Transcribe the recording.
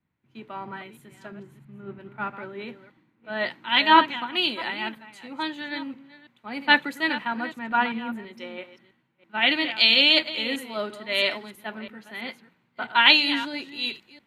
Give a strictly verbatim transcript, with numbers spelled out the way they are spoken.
keep all my systems moving properly. But I got plenty. I have two hundred twenty-five percent of how much my body needs in a day. Vitamin A is low today, only seven percent. But I usually eat